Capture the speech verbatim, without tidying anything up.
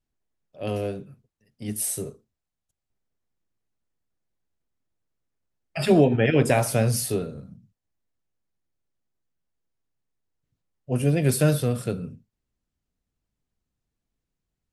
呃，一次，而且我没有加酸笋，我觉得那个酸笋很